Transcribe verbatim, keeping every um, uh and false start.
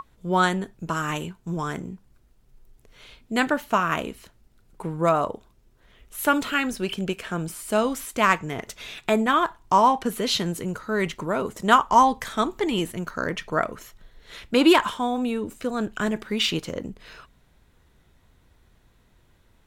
one by one. Number five, grow. Sometimes we can become so stagnant, and not all positions encourage growth. Not all companies encourage growth. Maybe at home you feel unappreciated,